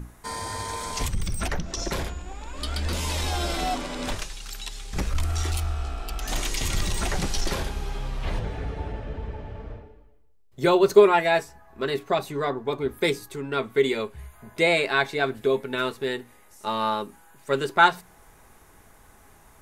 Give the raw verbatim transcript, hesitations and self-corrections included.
Yo, what's going on, guys? My name is Prosecute Robert. Welcome your faces to another video. Today, I actually have a dope announcement. Um, for this past